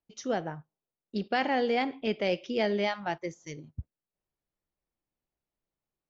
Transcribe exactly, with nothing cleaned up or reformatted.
Hostoa da, iparraldean eta ekialdean batez ere.